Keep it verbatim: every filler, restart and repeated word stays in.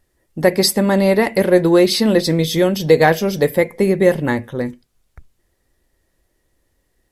D'aquesta manera es redueixen les emissions de gasos d'efecte hivernacle.